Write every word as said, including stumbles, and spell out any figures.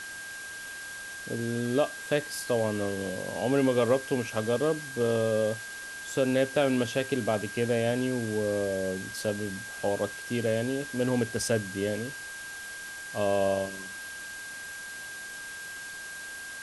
لا فاكس طبعا، أنا عمري ما جربته ومش هجرب. آه، خصوصا ان هي بتعمل مشاكل بعد كده يعني، وبتسبب حوارات كتيرة يعني، منهم التسدي يعني. آه